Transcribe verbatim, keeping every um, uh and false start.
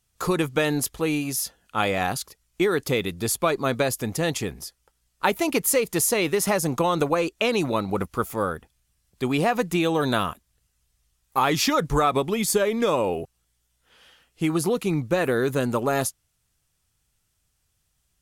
Could-have-beens, please? I asked, irritated despite my best intentions. I think it's safe to say this hasn't gone the way anyone would have preferred. Do we have a deal or not? I should probably say no. He was looking better than the last